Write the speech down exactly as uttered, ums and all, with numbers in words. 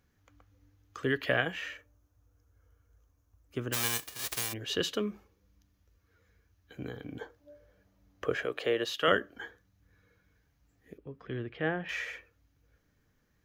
Clear cache. Give it a minute to scan your system, and then push OK to start. It will clear the cache.